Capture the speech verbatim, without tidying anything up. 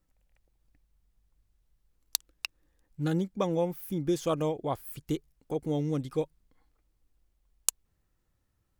Nanik bangom fi be so anao wa fite ko kungong ngua diko.